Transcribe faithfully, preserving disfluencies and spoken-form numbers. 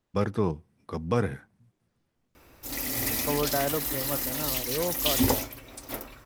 गब्बर तो गब्बर है। इसका वो डायलॉग फेमस है ना, अरे ओ कालिया।